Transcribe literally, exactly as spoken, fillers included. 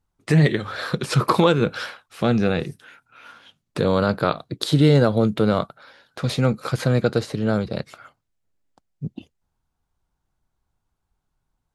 てないよ。そこまでのファンじゃないよ。でもなんか、綺麗な本当な、年の重ね方してるな、みたいな。